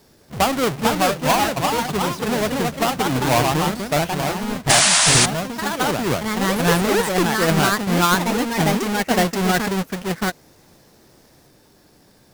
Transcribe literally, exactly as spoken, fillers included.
Founder of Gilmar Law Office is intellectual property law firm specializing in patents, trademarks, and copyright. And I'm listed not, not, not, not, not, not, not, not, not, not, not, not, not,